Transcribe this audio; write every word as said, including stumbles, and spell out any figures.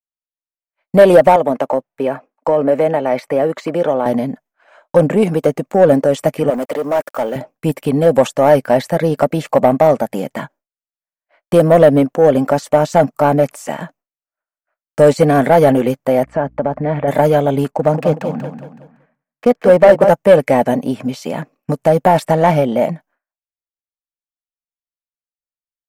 Neljä valvontakoppia, kolme venäläistä ja yksi virolainen, on ryhmitetty puolentoista kilometrin matkalle pitkin neuvostoaikaista Riika-Pihkovan valtatietä. Tien molemmin puolin kasvaa sankkaa metsää. Toisinaan rajanylittäjät saattavat nähdä rajalla liikkuvan ketun. Kettu ei vaikuta pelkäävän ihmisiä, mutta ei päästä lähelleen.